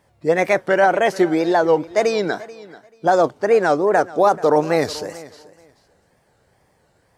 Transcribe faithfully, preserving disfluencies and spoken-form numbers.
Tiene que esperar recibir la doctrina. La doctrina dura cuatro meses.